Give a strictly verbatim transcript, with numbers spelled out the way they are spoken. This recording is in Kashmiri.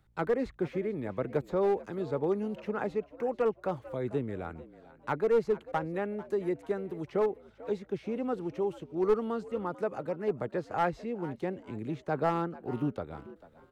اگر أسۍ کٔشیٖرِ نٮ۪بر گژھو امہِ زبٲنۍ ہُنٛد چھُنہٕ اسہِ ٹوٹل کانٛہہ فٲیدٕ مِلان اگر أسۍ ییٚتہِ پننٮ۪ن تہٕ ییٚتہِ کٮ۪ن وٕچھو أسۍ کٔشیٖرِ منٛز وٕچھو سکوٗلن منٛز تہِ مطلب اگر نَے بچس آسہِ وٕنکٮ۪ن انگلش تگان اردوٗ تگان